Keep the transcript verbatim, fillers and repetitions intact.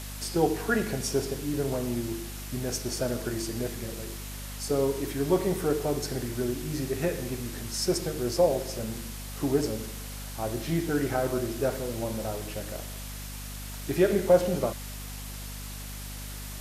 still pretty consistent even when you, you miss the center pretty significantly. So if you're looking for a club that's going to be really easy to hit and give you consistent results, and who isn't, uh, the G thirty Hybrid is definitely one that I would check out. If you have any questions about